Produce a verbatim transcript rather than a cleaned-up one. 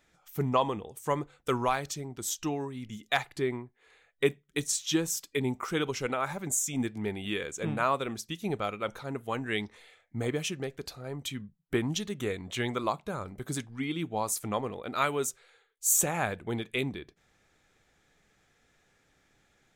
phenomenal. From the writing, the story, the acting, it it's just an incredible show. Now, I haven't seen it in many years, and mm. now that I'm speaking about it, I'm kind of wondering, maybe I should make the time to binge it again during the lockdown, because it really was phenomenal. And I was sad when it ended.